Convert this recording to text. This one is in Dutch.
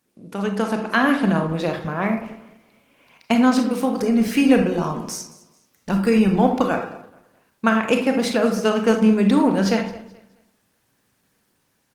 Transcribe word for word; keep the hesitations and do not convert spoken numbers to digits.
dat ik dat heb aangenomen, zeg maar. En als ik bijvoorbeeld in een file beland, dan kun je mopperen. Maar ik heb besloten dat ik dat niet meer doe. Dan zeg ik,